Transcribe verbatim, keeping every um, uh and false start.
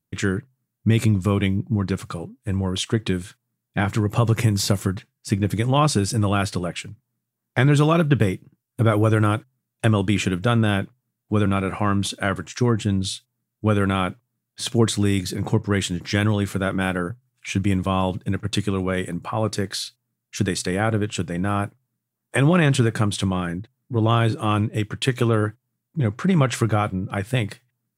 making voting more difficult and more restrictive after Republicans suffered significant losses in the last election. And there's a lot of debate about whether or not M L B should have done that, whether or not it harms average Georgians, whether or not sports leagues and corporations generally, for that matter, should be involved in a particular way in politics. Should they stay out of it? Should they not? And one answer that comes to mind relies on a particular, you know, pretty much forgotten, I think,